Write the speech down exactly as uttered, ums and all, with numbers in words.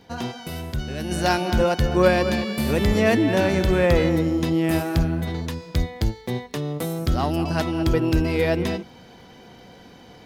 Tưởng rằng tượt quên luôn nhớ nơi quê nhà, lòng thân bình yên